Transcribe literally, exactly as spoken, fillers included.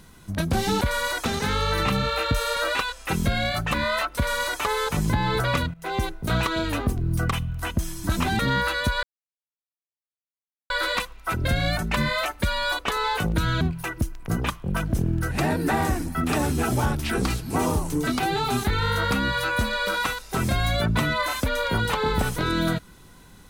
Hey man, can you watch us move?